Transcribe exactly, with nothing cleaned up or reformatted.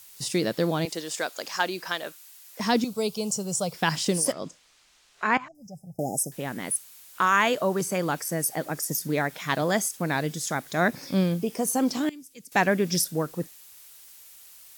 the street that they're wanting to disrupt? Like, how do you kind of, how do you break into this like fashion so, world? I have a different philosophy on this. I always say Luxus, at Luxus, we are a catalyst. We're not a disruptor mm. because sometimes it's better to just work with